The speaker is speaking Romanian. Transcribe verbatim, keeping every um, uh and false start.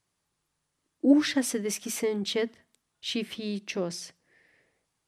Ușa se deschise încet și fiicios.